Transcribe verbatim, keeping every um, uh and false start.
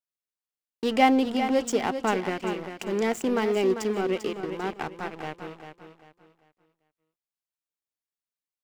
Higa nigi dweche apar gariyo, to nyasi mang'eny timore e dwe mar apar gariyo.